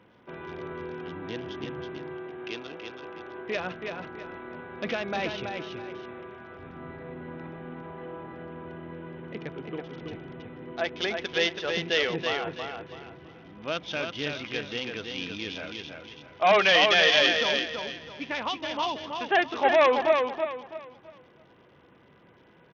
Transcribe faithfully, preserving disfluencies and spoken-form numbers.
Kinderen, kinderen. Ja, ja, ja. Een klein meisje. Een klein meisje. Ik heb het nog gezien. Hij klinkt een beetje als Theo. Wat zou Jessica denken als hij hier zou zijn? Oh nee, nee, nee, nee. Die zijn handen omhoog. Ze zijn toch omhoog?